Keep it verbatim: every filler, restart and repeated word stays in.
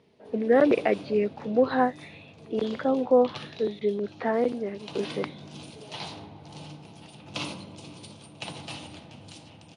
umwami agiye kumuha imbwa ngo zimutanyaguze